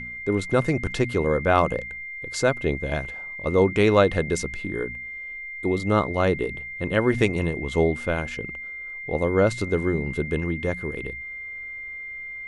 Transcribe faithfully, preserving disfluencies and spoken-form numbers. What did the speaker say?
There was nothing particular about it, excepting that, although daylight had disappeared, it was not lighted, and everything in it was old-fashioned, while the rest of the rooms had been redecorated.